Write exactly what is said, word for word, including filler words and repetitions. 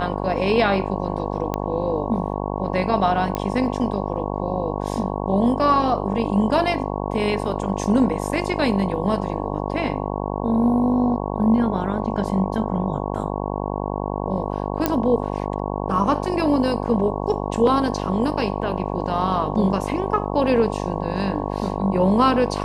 그 에이아이 부분도 그렇고 음. 뭐 내가 말한 기생충도 그렇고 음. 뭔가 우리 인간에 대해서 좀 주는 메시지가 있는 영화들인 것 같아. 어, 언니가 말하니까 진짜 그런 것 같다. 어, 그래서 뭐 나 같은 경우는 그 뭐 꼭 좋아하는 장르가 있다기보다 뭔가 음. 생각거리를 주는 음. 영화를